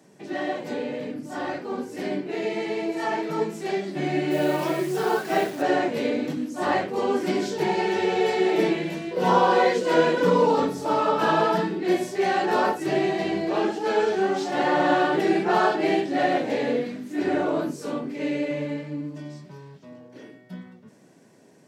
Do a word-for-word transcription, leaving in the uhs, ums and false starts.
Zeig uns den Weg, zeig uns den Weg, unsere Köpfe heben, zeig, wo sie stehen. Leuchte du uns voran, bis wir dort sehen. Leuchte du Stern über Bethlehem, für uns zum Kind.